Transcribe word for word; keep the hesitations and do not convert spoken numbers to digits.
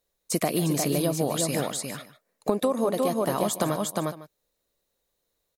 sitä ihmisille jo vuosia. Kun turhuudet jättää ostamatta,